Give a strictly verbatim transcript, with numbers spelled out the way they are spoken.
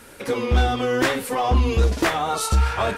A memory from the past. I